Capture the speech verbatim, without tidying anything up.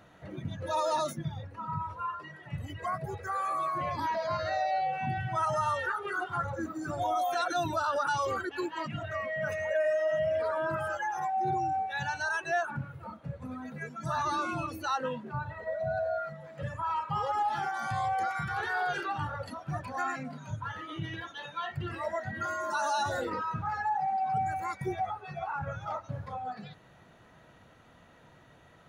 waaw waaw waaw waaw Saloum waaw waaw tey la dara def waaw waaw Saloum waaw